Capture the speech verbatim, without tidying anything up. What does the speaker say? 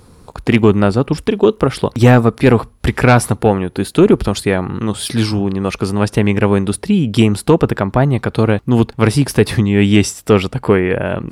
три года назад, уже три года прошло. Я, во-первых, прекрасно помню эту историю, потому что я, ну, слежу немножко за новостями игровой индустрии. GameStop — это компания, которая, ну вот в России, кстати, у нее есть тоже такой э,